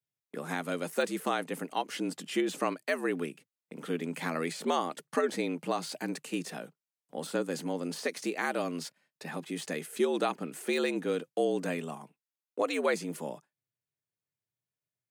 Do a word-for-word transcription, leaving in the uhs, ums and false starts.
You'll have over thirty-five different options to choose from every week, including Calorie Smart, Protein Plus, and Keto. Also, there's more than sixty add-ons to help you stay fueled up and feeling good all day long. What are you waiting for?